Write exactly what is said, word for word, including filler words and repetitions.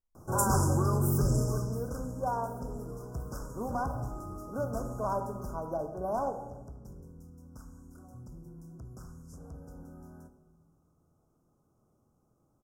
วันนี้หรือยังรู้ไหมเรื่องนั้นกลายเป็นข่าวใหญ่ไปแล้ว